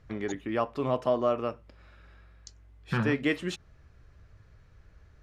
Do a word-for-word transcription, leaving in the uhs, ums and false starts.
gerekiyor yaptığın hatalardan. İşte geçmiş